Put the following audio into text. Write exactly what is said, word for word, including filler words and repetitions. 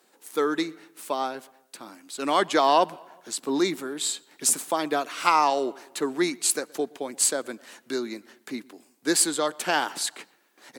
thirty-five times. And our job as believers is to find out how to reach that four point seven billion people. This is our task.